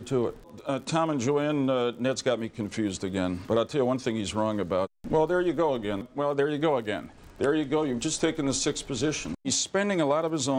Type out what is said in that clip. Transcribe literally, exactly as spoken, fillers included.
To it. Uh, Tom and Joanne, uh, Ned's got me confused again. But I'll tell you one thing he's wrong about. Well, there you go again. Well, there you go again. There you go. You've just taken the sixth position. He's spending a lot of his own